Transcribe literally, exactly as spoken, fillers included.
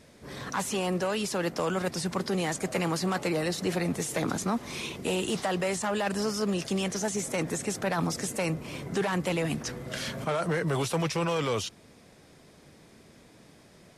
haciendo y sobre todo los retos y oportunidades que tenemos en materia de los diferentes temas, ¿no? Eh, y tal vez hablar de esos dos mil quinientos asistentes que esperamos que estén durante el evento. Ahora, me, me gusta mucho uno de los